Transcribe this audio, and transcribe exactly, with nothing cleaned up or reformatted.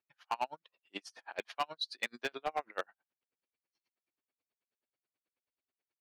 Found his headphones in the larder.